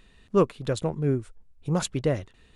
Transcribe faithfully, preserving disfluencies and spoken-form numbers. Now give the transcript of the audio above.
Look, he does not move. He must be dead.